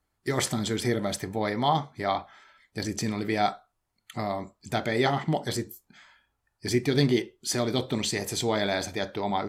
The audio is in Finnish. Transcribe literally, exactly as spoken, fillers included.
jostain syystä hirveästi voimaa, ja, ja sitten siinä oli vielä uh, tämä Peija-hahmo, ja sitten ja sit jotenkin se oli tottunut siihen, että se suojelee sitä tiettyä omaa